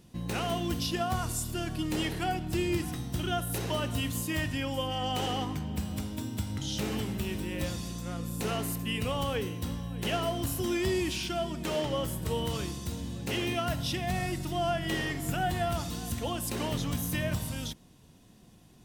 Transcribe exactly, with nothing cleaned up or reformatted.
На участок не ходить, распади все дела. В шуме ветра за спиной я услышал голос твой, и очей твоих заря сквозь кожу сердца